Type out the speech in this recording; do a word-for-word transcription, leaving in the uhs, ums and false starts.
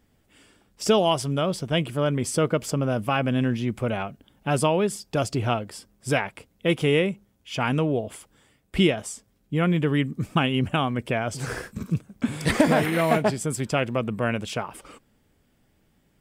Still awesome, though, so thank you for letting me soak up some of that vibe and energy you put out. As always, Dusty hugs. Zach, a k a. Shine the Wolf. P S. You don't need to read my email on the cast. No, you don't want to since we talked about the burn at the shop.